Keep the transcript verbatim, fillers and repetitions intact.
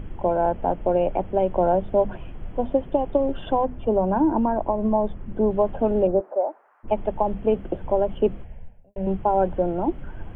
করা, তারপরে অ্যাপ্লাই করা। সো প্রসেসটা এত শর্ট ছিল না, আমার অলমোস্ট দু বছর লেগেছে একটা কমপ্লিট স্কলারশিপ পাওয়ার জন্য।